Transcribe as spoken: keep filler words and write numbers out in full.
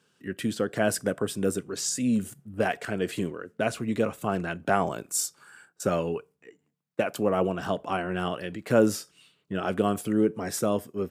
you're too sarcastic, that person doesn't receive that kind of humor. That's where you got to find that balance. So that's what I want to help iron out. And because, you know, I've gone through it myself with